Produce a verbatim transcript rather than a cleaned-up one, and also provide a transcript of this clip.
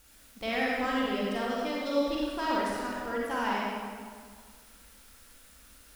There a quantity of delicate little pink flowers caught Bert's eye.